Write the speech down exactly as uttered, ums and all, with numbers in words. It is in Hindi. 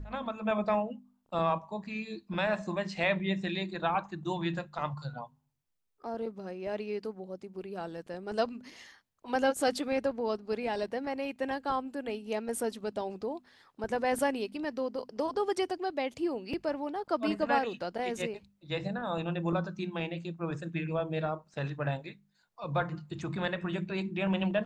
है ना, मतलब मैं बताऊं अ, आपको कि मैं सुबह छह बजे से लेकर रात के दो बजे तक काम कर रहा हूँ। अरे भाई यार, ये तो बहुत ही बुरी हालत है। मतलब मतलब सच में तो बहुत बुरी हालत है। मैंने इतना काम तो नहीं किया, मैं सच बताऊं तो। मतलब ऐसा नहीं है कि मैं दो दो दो दो बजे तक मैं बैठी होंगी, पर वो ना और कभी इतना कभार नहीं, होता था ये ऐसे। जैसे जैसे ना इन्होंने बोला था तीन महीने के प्रोबेशन पीरियड के बाद मेरा आप सैलरी बढ़ाएंगे, बट चूंकि मैंने प्रोजेक्ट एक डेढ़ महीने में